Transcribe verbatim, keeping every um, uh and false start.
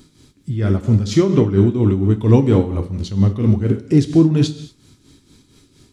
y a la Fundación W W E Colombia o la Fundación Banco de la Mujer es por un, est-